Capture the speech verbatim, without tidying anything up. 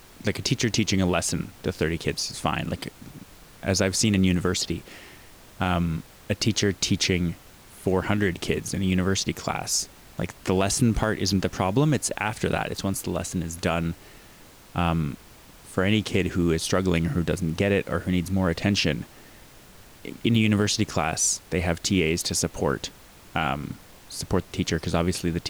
like a teacher teaching a lesson to thirty kids is fine. Like, as I've seen in university, um, a teacher teaching four hundred kids in a university class, like the lesson part isn't the problem. It's after that. It's once the lesson is done. Um, for any kid who is struggling or who doesn't get it or who needs more attention, in a university class, they have T As to support, um, support the teacher, because obviously the